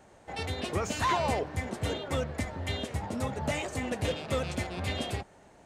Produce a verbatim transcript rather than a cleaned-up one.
Let's go! Good foot. You know the dance on the good foot.